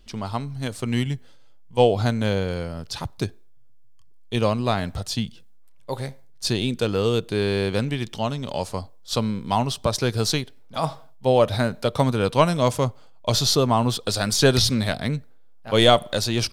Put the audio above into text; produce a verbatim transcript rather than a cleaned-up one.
med ham her for nylig, hvor han øh, tabte et online-parti okay. til en, der lavede et øh, vanvittigt dronningeoffer, som Magnus bare slet ikke havde set. Nå. Hvor at han, der kommer det der dronningeoffer, og så sidder Magnus, altså han ser det sådan her, ikke? Ja. Og jeg, altså jeg,